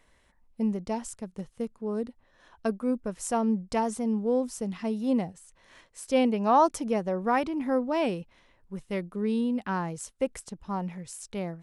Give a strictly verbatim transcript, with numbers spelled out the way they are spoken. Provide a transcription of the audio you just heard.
In the dusk of the thick wood, a group of some dozen wolves and hyenas, standing all together right in her way, with their green eyes fixed upon her, staring.